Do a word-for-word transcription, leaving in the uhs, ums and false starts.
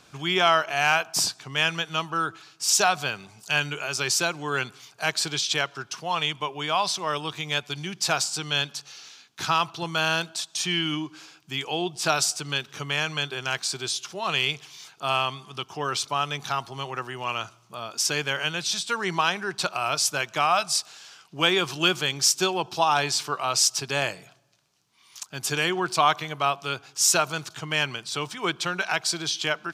We are at commandment number seven. And as I said, we're in Exodus chapter twenty, but we also are looking at the New Testament complement to the Old Testament commandment in Exodus twenty, um, the corresponding complement, whatever you want to uh, say there. And it's just a reminder to us that God's way of living still applies for us today. And today we're talking about the seventh commandment. So if you would turn to Exodus chapter